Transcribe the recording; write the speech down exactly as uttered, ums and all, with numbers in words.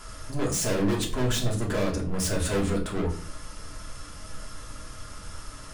Let's say, which portion of the garden was her favourite to walk?